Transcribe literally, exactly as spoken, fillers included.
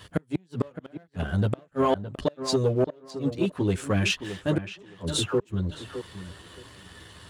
Her views about America and about her own place in the world seemed equally fresh and discouragement.